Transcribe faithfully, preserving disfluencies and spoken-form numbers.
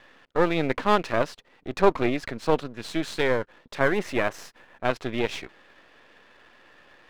Early in the contest, Eteocles consulted the soothsayer Tiresias as to the issue.